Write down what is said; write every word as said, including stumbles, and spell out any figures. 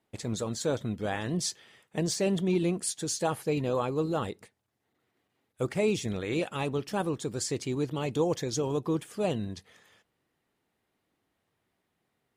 items on certain brands and send me links to stuff they know I will like. Occasionally, I will travel to the city with my daughters or a good friend.